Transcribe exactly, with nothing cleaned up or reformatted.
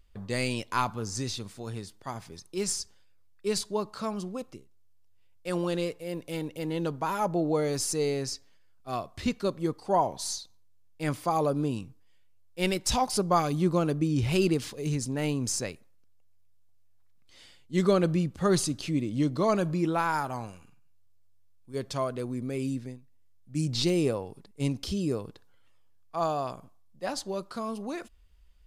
ordained opposition for his prophets. It's it's what comes with it. And when it and and, and in the Bible where it says, uh, pick up your cross and follow me. And it talks about you're going to be hated for his name's sake. You're going to be persecuted. You're going to be lied on. We are taught that we may even be jailed and killed. Uh, that's what comes with